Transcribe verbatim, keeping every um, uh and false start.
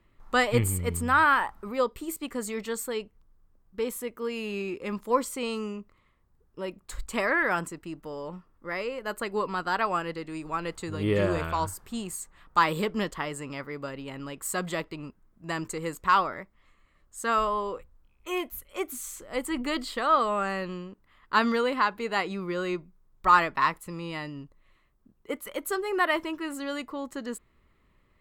But it's mm-hmm. it's not real peace because you're just like basically enforcing like t- terror onto people, right? That's like what Madara wanted to do. He wanted to like yeah. do a false peace by hypnotizing everybody and like subjecting them to his power. So it's it's it's a good show, and I'm really happy that you really brought it back to me, and it's it's something that I think is really cool to just.